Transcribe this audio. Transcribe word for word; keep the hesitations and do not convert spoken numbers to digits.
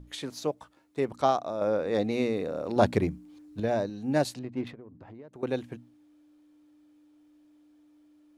كشي السوق تيبقى آه، يعني آه، الله كريم، لا الناس اللي تيشريو الضحيات ولا الفل